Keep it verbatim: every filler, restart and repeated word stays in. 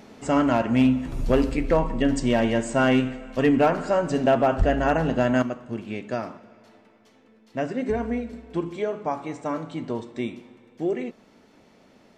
किसान army, world की top agency I S I और इमरान खान जिंदाबाद का नारा लगाना मत भूलिएगा। नाज़रीन गिरामी, तुर्की और पाकिस्तान की दोस्ती पूरी